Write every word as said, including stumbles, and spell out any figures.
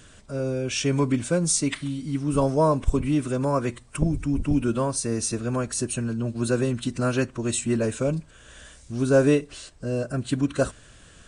euh, chez Mobile Fun, c'est qu'il vous envoie un produit vraiment avec tout, tout, tout dedans. C'est vraiment exceptionnel. Donc vous avez une petite lingette pour essuyer l'iPhone. Vous avez euh, un petit bout de carton